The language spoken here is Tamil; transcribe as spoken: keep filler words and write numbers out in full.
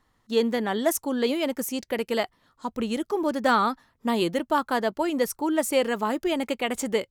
எந்த நல்ல ஸ்கூல்லயும் எனக்கு சீட் கிடைக்கல, அப்படி இருக்கும்போது தான் நான் எதிர்பாக்காதப்போ இந்த ஸ்கூல்ல சேர்ற வாய்ப்பு எனக்கு கிடைச்சது.